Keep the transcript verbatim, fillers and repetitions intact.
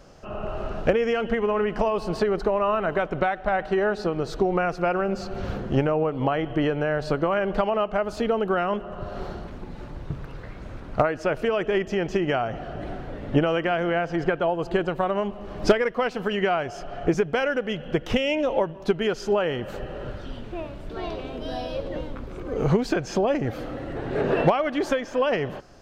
Any of the young people that want to be close and see what's going on? I've got the backpack here, so the school mass veterans, you know what might be in there. So go ahead and come on up, have a seat on the ground. All right, so I feel like the A T and T guy. You know the guy who asked, he's got all those kids in front of him? So I got a question for you guys. Is it better to be the king or to be a slave? Slave. Who said slave? Why would you say slave?